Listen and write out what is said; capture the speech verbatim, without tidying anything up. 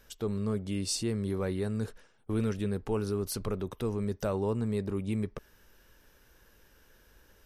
что многие семьи военных вынуждены пользоваться продуктовыми талонами и другими